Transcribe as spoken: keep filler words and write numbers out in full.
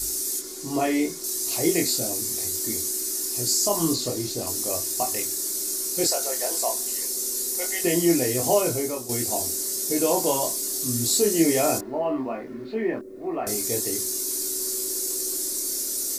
唔係體力上疲倦，係心水上嘅乏力。佢實在忍受唔住，佢決定要離開佢嘅會堂，去到一個唔需要有人安慰、唔需要人鼓勵嘅地方。